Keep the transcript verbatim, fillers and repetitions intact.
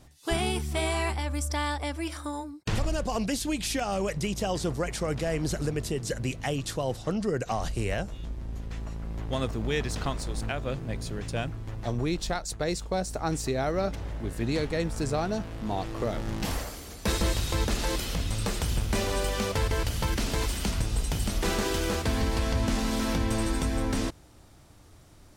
Wayfair, every style, every home. Coming up on this week's show, details of Retro Games Limited's The A twelve hundred are here. One of the weirdest consoles ever makes a return. And we chat Space Quest and Sierra with video games designer Mark Crow.